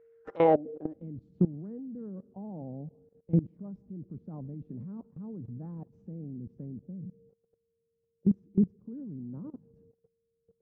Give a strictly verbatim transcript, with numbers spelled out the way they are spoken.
and, and surrender all and trust Him for salvation. How how is that saying the same thing? It's, it's clearly not.